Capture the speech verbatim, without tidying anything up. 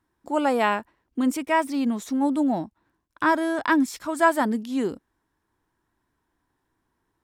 गलाया मोनसे गाज्रि नसुङाव दङ आरो आं सिखाव जाजानो गियो।